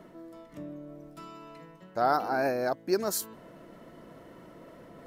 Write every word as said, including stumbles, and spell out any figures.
Tá? É, apenas